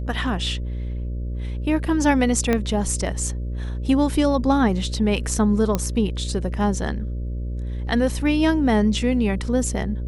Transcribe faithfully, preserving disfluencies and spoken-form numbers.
But hush. Here comes our Minister of Justice. He will feel obliged to make some little speech to the cousin. And the three young men drew near to listen.